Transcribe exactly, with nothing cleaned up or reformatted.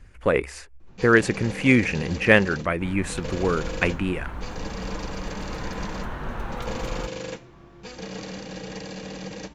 place. There is a confusion engendered by the use of the word idea.